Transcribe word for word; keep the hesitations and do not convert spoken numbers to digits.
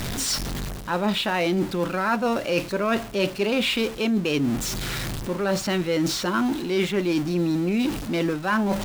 Abaixar entourado et, et crèche en vent. Pour la Saint-Vincent, les gelées diminuent, mais le vent